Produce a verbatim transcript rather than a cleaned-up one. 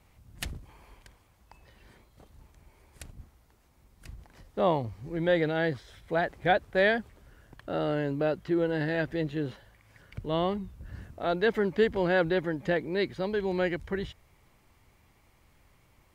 So we make a nice flat cut there, uh, and about two and a half inches long. Uh, different people have different techniques. Some people make a pretty